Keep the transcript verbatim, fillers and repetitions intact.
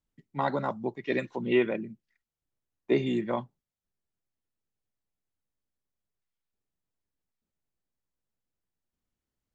uma água na boca querendo comer, velho. Terrível.